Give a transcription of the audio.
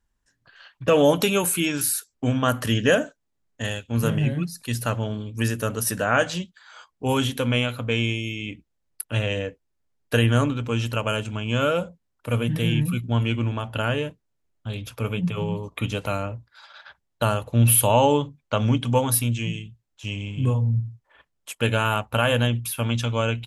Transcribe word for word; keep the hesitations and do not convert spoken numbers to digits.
Então, ontem eu fiz uma trilha, é, com os Uhum. amigos que estavam visitando a cidade. Hoje também acabei, é, treinando depois de trabalhar de manhã. Aproveitei e fui Uhum. com um amigo numa praia. A gente Uhum. aproveitou que o dia tá, tá com sol, tá muito bom assim de, de, Bom. de pegar a praia, né? Principalmente agora